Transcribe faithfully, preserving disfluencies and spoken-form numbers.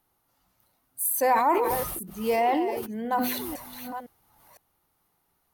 سعر ديال النفط.